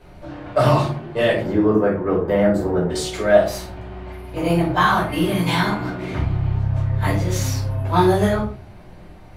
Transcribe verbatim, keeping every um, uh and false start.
Oh, yeah, because you look like a real damsel in distress. It ain't about needing help. I just want a little